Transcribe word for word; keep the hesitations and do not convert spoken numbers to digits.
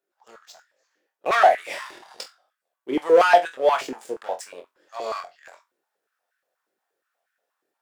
Alrighty. We've arrived at the Washington football team. Oh, yeah.